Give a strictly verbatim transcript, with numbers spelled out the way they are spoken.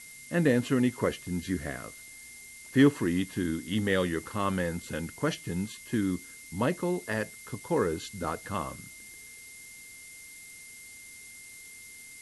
and answer any questions you have. Feel free to email your comments and questions to michael at kokoris dot com.